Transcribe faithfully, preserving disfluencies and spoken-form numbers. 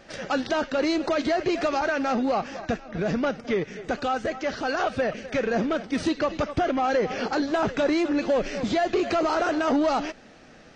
अल्लाह करीम को यह भी गवारा ना हुआ, तक रहमत के तकाजे के खिलाफ है कि रहमत किसी को पत्थर मारे। अल्लाह करीम को यह भी गवारा ना हुआ